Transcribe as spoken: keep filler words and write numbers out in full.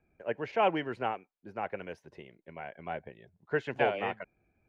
Like Rashad Weaver's not is not going to miss the team in my in my opinion. Christian Fulton's no, not going to